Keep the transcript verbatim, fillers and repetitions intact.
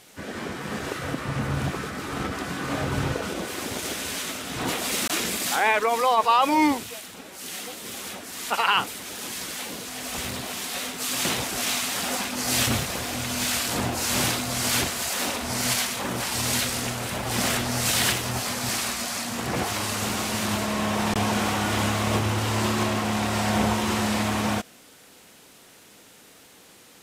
Eh, belum-belum apa-amu. Hahaha.